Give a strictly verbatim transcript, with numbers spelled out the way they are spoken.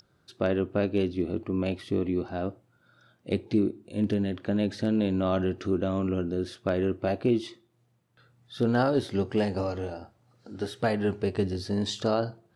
Spider package, you have to make sure you have active internet connection in order to download the Spider package. So now it's look like our uh, the Spider package is installed.